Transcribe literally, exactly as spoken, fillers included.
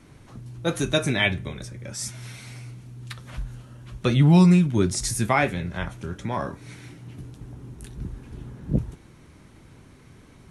That's, a, that's an added bonus, I guess. But you will need woods to survive in after tomorrow.